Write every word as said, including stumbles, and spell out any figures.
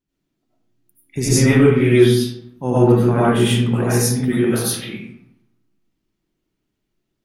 His never hears of the partition crisis in curiosity.